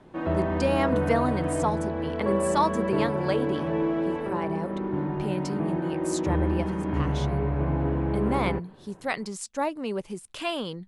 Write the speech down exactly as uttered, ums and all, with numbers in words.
The damned villain insulted me and insulted the young lady, he cried out, panting in the extremity of his passion. And then he threatened to strike me with his cane.